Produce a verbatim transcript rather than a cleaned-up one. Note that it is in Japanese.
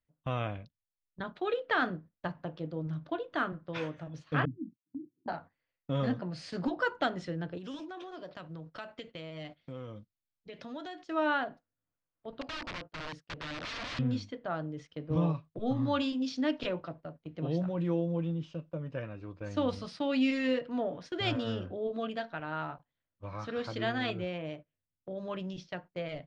はい。ナポリタンだったけど、ナポリタンと多分サラうん。ダ、うん。なんかもうすごかったんですよね。なんかいろんなものが多分乗っかってて、うん。で、友達は男の子だったんですけど、気にしうん。てたんですけど、うわ。うん。大盛りにしなきゃよかったって言ってました。大盛り大盛りにしちゃったみたいな状態に。そうそう、そういう、もうすうでにん。大盛りだから、わかそれを知らないる。で大盛りにしちゃって、